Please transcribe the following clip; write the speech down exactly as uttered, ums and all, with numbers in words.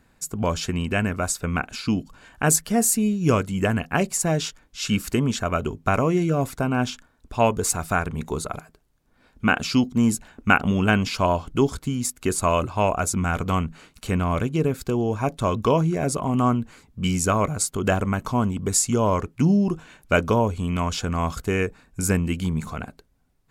با شنیدن وصف معشوق از کسی یا دیدن عکسش شیفته می شود و برای یافتنش پا به سفر می گذارد. معشوق نیز معمولاً شاه دختی است که سالها از مردان کناره گرفته و حتی گاهی از آنان بیزار است و در مکانی بسیار دور و گاهی ناشناخته زندگی می کند.